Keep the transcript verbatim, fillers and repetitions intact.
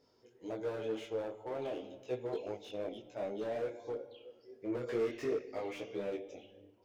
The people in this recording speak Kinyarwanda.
Amagaju yashobora kubona igitego umukino ugitangira ariko Wimba Kayate ahusha penaliti.